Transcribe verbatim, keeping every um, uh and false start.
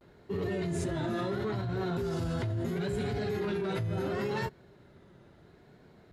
bersama. Masih kita di